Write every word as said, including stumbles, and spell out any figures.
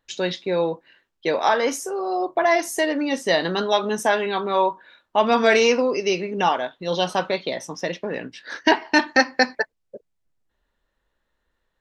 questões que eu, que eu, olha, isso parece ser a minha cena, mando logo mensagem ao meu, ao meu marido e digo, ignora, ele já sabe o que é que é, são séries para vermos.